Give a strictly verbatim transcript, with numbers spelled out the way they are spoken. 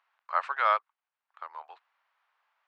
I forgot, I mumbled.